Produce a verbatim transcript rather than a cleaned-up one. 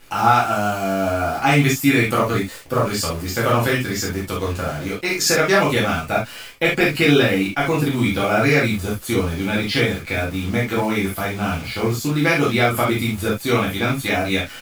a, uh, a investire i propri, propri soldi. Stefano Feltri si è detto contrario, e se l'abbiamo chiamata è perché lei ha contribuito alla realizzazione di una ricerca di McGraw-Hill Financial sul livello di alfabetizzazione finanziaria